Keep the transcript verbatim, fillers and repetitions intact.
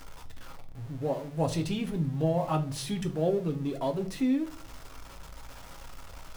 What, was it even more unsuitable than the other two?